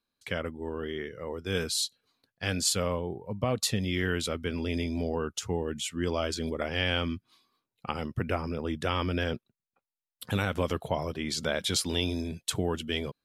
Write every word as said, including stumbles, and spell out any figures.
category or this. And so about ten years, I've been leaning more towards realizing what I am. I'm predominantly dominant, and I have other qualities that just lean towards being